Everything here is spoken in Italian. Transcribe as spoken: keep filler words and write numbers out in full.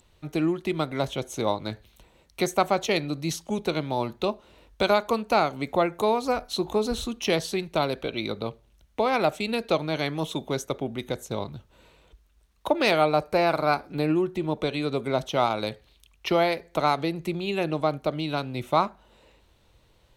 durante l'ultima glaciazione, che sta facendo discutere molto per raccontarvi qualcosa su cosa è successo in tale periodo. Poi alla fine torneremo su questa pubblicazione. Com'era la Terra nell'ultimo periodo glaciale, cioè tra ventimila e novantamila anni fa?